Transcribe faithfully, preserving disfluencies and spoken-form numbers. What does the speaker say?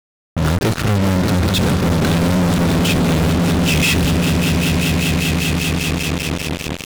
Na tych fragmentach chciałbym